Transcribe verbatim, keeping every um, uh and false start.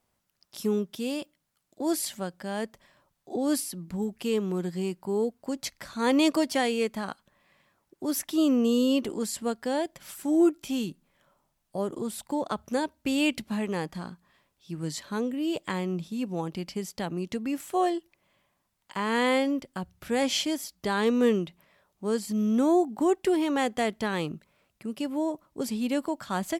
क्योंकि उस वक़्त उस भूखे मुर्गे को कुछ खाने को चाहिए था। उसकी नीड उस वक़्त फूड थी और उसको अपना पेट भरना था। He was hungry and he wanted his tummy to be full. And a precious diamond was no good to him at that time. क्योंकि वो उस हीरे को खा सकता